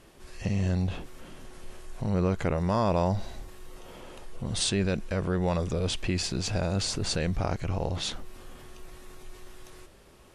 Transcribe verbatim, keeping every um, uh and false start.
And when we look at our model, we'll see that every one of those pieces has the same pocket holes.